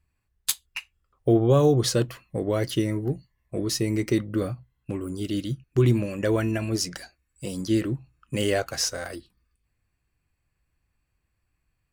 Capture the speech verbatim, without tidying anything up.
Obubaawo busatu obwa kyenvu obusengekeddwa mu lunyiriri buli munda wa nnamuziga enjeru n'ey'akasaayi.